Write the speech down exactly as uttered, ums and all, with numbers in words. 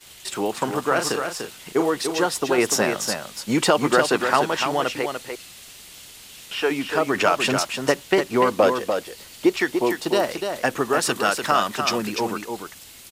tool from Progressive. Progressive. It works, it works just the way, just it, the sounds. way it sounds. You tell Progressive, you tell Progressive how much how you want to pay. pay. Show you Show coverage, you coverage options, options that fit, that your, fit budget. your budget. Get your Get quote, your quote today, today at progressive dot com to join the over.